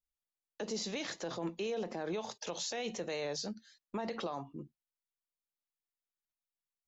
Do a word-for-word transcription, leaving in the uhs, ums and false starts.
It is wichtich om earlik en rjocht troch see te wêzen mei de klanten.